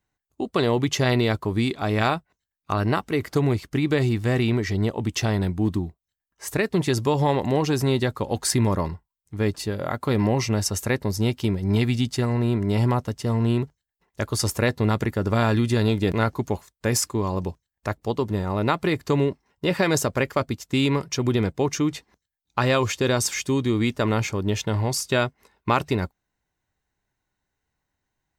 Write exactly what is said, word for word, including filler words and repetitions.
Úplne obyčajní ako vy a ja, ale napriek tomu ich príbehy verím, že neobyčajné budú. Stretnutie s Bohom môže znieť ako oxymoron. Veď ako je možné sa stretnúť s niekým neviditeľným, nehmatateľným, ako sa stretnú napríklad dvaja ľudia niekde na nákupoch v Tesku alebo tak podobne. Ale napriek tomu nechajme sa prekvapiť tým, čo budeme počuť. A ja už teraz v štúdiu vítam našho dnešného hostia, Martina.